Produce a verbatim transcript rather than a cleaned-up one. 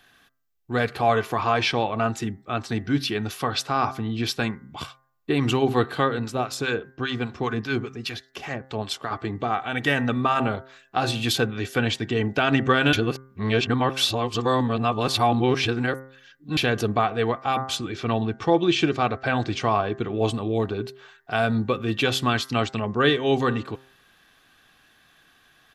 red carded for a high shot on Anthony, Anthony Buttier in the first half, and you just think, game's over, curtains, that's it, breathe and pro they do, but they just kept on scrapping back. And again, the manner, as you just said, that they finished the game. Danny Brennan sheds them back. They were absolutely phenomenal. They probably should have had a penalty try, but it wasn't awarded. Um, but they just managed to nudge the number eight over, Nico